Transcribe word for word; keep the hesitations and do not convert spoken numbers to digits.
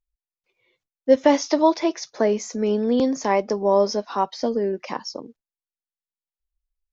The festival takes place mainly inside the walls of Haapsalu Castle.